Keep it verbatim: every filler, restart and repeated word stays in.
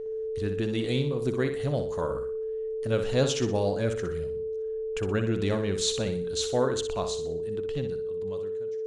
It had been the aim of the great Hamilcar, and of Hasdrubal after him, to render the army of Spain as far as possible independent of the mother country.